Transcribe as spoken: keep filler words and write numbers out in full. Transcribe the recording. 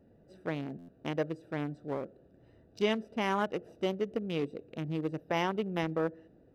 his friend and of his friend's work. Jim's talent extended to music, and he was a founding member